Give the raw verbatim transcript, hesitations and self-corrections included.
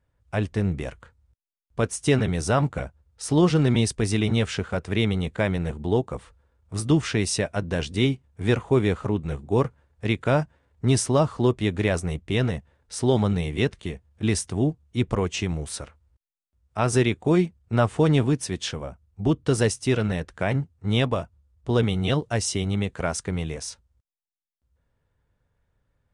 Альтенберг. Под стенами замка, сложенными из позеленевших от времени каменных блоков, вздувшаяся от дождей в верховьях рудных гор, река несла хлопья грязной пены, сломанные ветки, листву и прочий мусор. А за рекой, на фоне выцветшего, будто застиранная ткань, неба, пламенел осенними красками лес.